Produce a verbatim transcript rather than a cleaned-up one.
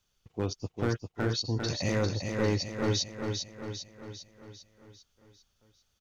was the first person to air the phrase